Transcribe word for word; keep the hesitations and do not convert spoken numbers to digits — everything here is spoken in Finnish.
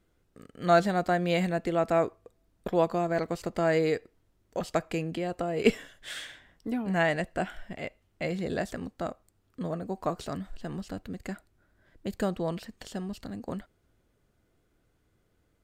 naisena tai miehenä tilata ruokaa verkosta tai ostaa kenkiä tai Joo. näin, että ei, ei silleen se, mutta nuo niin kuin kaksi on semmoista, että mitkä, mitkä on tuonut sitten semmoista niin kuin